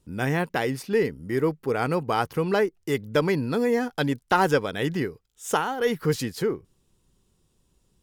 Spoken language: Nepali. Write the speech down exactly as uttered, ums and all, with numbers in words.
नयाँ टाइल्सले मेरो पुरानो बाथरुमलाई एकदमै नयाँ अनि ताजा बनाइदियो। साह्रै खुसी छु।